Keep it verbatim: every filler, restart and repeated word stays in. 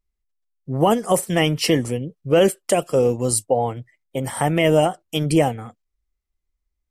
One of nine children, Ralph Tucker was born in Hymera, Indiana.